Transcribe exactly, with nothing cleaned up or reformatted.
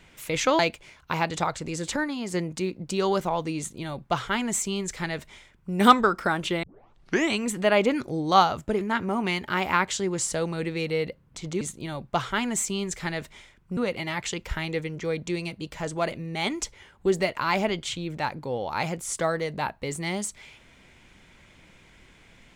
official. Like I had to talk to these attorneys and do, deal with all these, you know, behind the scenes kind of number crunching things that I didn't love. But in that moment, I actually was so motivated to do, you know, behind the scenes kind of do it and actually kind of enjoyed doing it, because what it meant was that I had achieved that goal. I had started that business.